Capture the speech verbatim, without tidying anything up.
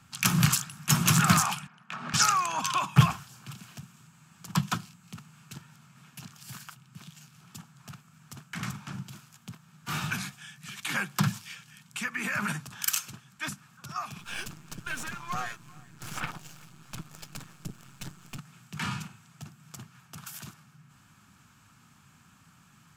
Can't, can't be happening. This, oh, this isn't right.